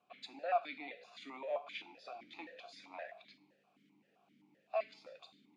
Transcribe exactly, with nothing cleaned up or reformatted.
To navigate through options and click to select. Exit.